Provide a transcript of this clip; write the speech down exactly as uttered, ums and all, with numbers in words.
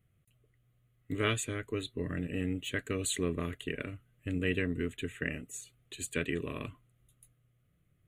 Vasak was born in Czechoslovakia and later moved to France to study law.